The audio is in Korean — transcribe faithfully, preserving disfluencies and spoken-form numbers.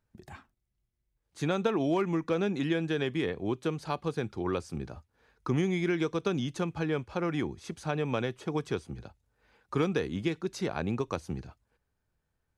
지난달 오월 물가는 일 년 전에 비해 오 점 사 퍼센트 올랐습니다. 금융위기를 겪었던 이천팔 년 팔월 이후 십사 년 만에 최고치였습니다. 그런데 이게 끝이 아닌 것 같습니다.